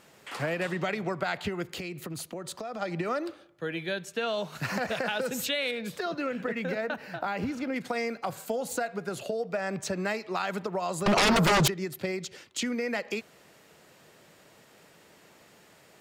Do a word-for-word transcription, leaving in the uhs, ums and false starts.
All right, everybody, we're back here with Cade from Sports Club. How you doing? Pretty good still. Hasn't changed. Still doing pretty good. Uh, he's going to be playing a full set with his whole band tonight live at the Roslyn on the Village Idiots page. Tune in at eight.